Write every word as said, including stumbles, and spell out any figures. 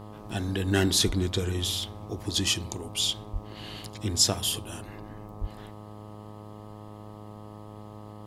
and the non-signatories opposition groups in South Sudan.